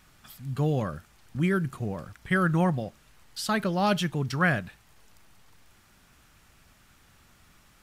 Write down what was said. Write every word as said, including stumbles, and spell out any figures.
gore, weirdcore, paranormal, psychological dread.